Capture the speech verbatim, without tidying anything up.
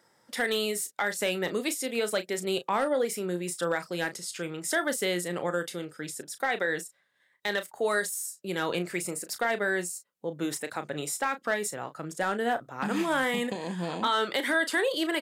Attorneys are saying that movie studios like Disney are releasing movies directly onto streaming services in order to increase subscribers. And of course, you know, increasing subscribers will boost the company's stock price. It all comes down to that bottom line. Mm-hmm. Um, and her attorney even